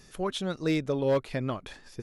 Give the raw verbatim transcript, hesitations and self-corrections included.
Fortunately, the law cannot.